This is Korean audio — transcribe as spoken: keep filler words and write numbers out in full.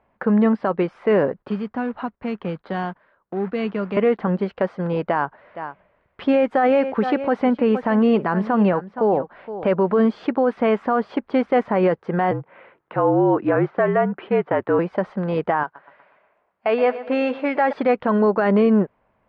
금융 서비스 디지털 화폐 계좌 오백여 개를 정지시켰습니다. 피해자의 구십 퍼센트 이상이 남성이었고 대부분 십오 세에서 십칠 세 사이였지만 겨우 열 살 난 피해자도 있었습니다. 에이에프피 힐다실의 경무관은